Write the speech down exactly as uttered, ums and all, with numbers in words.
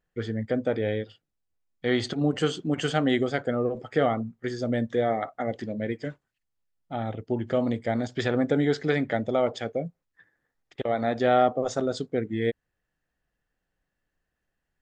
pero sí me encantaría ir. He visto muchos, muchos amigos acá en Europa que van precisamente a, a Latinoamérica, a República Dominicana, especialmente amigos que les encanta la bachata, que van allá a pasarla súper bien.